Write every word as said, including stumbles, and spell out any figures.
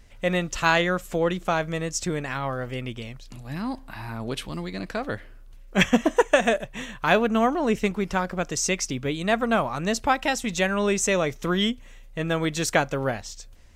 an entire forty-five minutes to an hour of indie games. Well, uh, which one are we going to cover? I would normally think we'd talk about the sixty, but you never know. On this podcast, we generally say like three, and then we just got the rest.